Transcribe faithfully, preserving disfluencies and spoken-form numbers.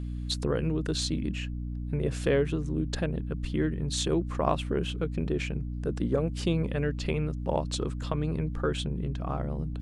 was threatened with a siege, and the affairs of the lieutenant appeared in so prosperous a condition that the young king entertained the thoughts of coming in person into Ireland.